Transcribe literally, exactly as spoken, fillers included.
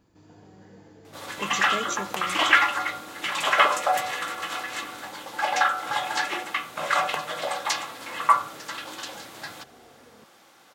Почитай Чехова.